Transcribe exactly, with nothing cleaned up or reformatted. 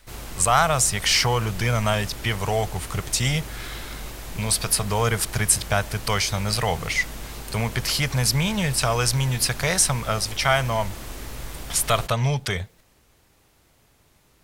Зараз, якщо людина навіть півроку в крипті, ну з п'ятсот доларів тридцять п'ять ти точно не зробиш. Тому підхід не змінюється, але змінюється кейсом. Звичайно, стартанути